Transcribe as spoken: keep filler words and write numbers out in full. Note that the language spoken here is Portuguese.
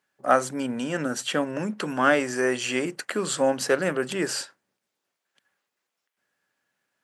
As meninas tinham muito mais eh, jeito que os homens, você lembra disso?